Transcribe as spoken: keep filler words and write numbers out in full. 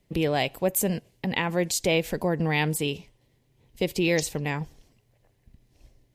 be like, what's an, an average day for Gordon Ramsay fifty years from now?